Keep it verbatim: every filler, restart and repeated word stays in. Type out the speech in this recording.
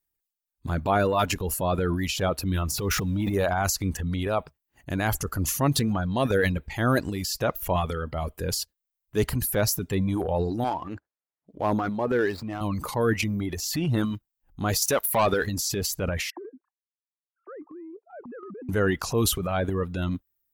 My biological father reached out to me on social media asking to meet up, and after confronting my mother and apparently stepfather about this, they confessed that they knew all along. While my mother is now encouraging me to see him, my stepfather insists that I should. I'm very close with either of them,